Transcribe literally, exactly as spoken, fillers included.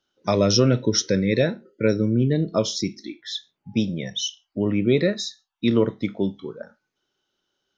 A la zona costanera predominen els cítrics, vinyes, oliveres i l'horticultura.